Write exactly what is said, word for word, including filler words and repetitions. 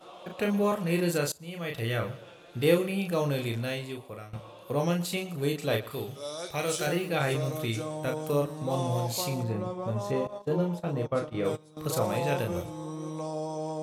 September नैरोजा स्नि मायथाइयाव, देवनि गावनो लिरनाय जिउखौरां र'मान्सिं विथ लाइफखौ भारतारि गाहाय मन्त्रि डाक्टर मनमोहन सिंहजों मोनसे जोनोम साननि पार्टियाव फोसावनाय जादोंमोन।